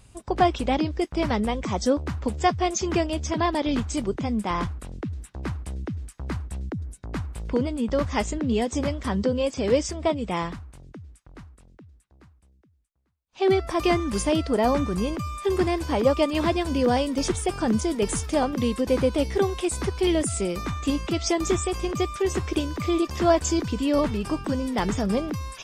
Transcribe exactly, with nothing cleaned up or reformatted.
꼬박 기다림 끝에 만난 가족, 복잡한 신경에 참아 말을 잇지 못한다. 보는 이도 가슴 미어지는 감동의 재회 순간이다. 해외 파견 무사히 돌아온 군인, 흥분한 반려견이 환영 리와인드 십 세컨즈 넥스트 엄 리브데데데 크롬캐스트 클로스, 디 캡션즈 세팅즈 풀스크린 클릭 투워치 비디오. 미국 군인 남성은